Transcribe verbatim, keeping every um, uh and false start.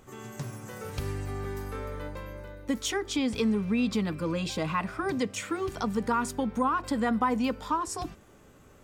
The churches in the region of Galatia had heard the truth of the gospel brought to them by the apostle